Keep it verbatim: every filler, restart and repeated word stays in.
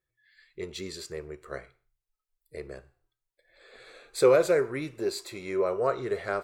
In Jesus' name we pray. Amen. So as I read this to you, I want you to have